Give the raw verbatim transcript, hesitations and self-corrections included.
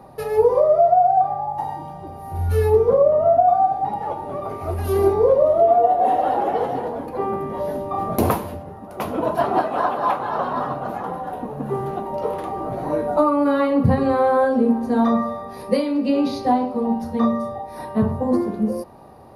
Ein Penner liegt auf dem Gehsteig und trinkt, er prostet uns.